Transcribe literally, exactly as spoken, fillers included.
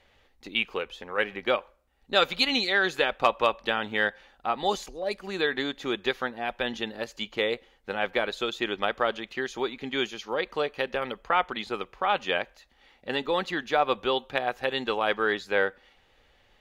to Eclipse and ready to go. Now, if you get any errors that pop up down here, uh, most likely they're due to a different App Engine S D K than I've got associated with my project here. So what you can do is just right-click, head down to Properties of the project, and then go into your Java build path, head into Libraries there,